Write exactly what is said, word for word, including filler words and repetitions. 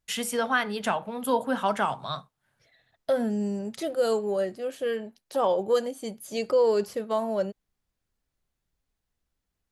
实习的话，你找工作会好找吗？嗯，这个我就是找过那些机构去帮我